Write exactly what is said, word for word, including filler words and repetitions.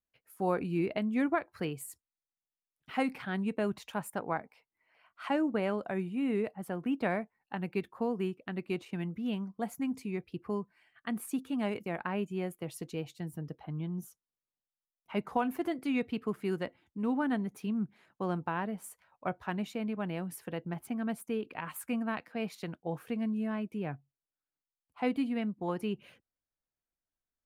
for you in your workplace? How can you build trust at work? How well are you as a leader and a good colleague and a good human being listening to your people and seeking out their ideas, their suggestions, and opinions? How confident do your people feel that no one in the team will embarrass or punish anyone else for admitting a mistake, asking that question, offering a new idea? How do you embody